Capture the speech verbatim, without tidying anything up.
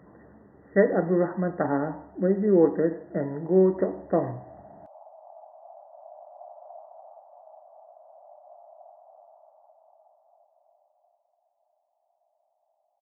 Syed Abdul Rahman Taha, Wiebe Wolters, and Goh Chok Tong.